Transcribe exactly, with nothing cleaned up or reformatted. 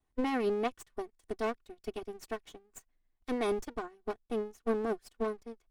Mary next went to the doctor to get instructions, and then to buy what things were most wanted.